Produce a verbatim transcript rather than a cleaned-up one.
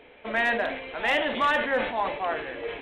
Amanda. Amanda's my beer pong partner.